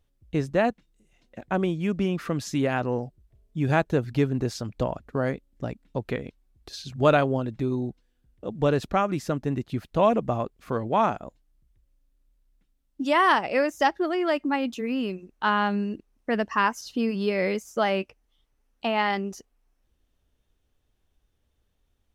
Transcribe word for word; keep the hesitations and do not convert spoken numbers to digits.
is that, I mean, you being from Seattle, you had to have given this some thought, right? Like, okay, this is what I want to do, but it's probably something that you've thought about for a while. Yeah, it was definitely like my dream um, for the past few years. Like, and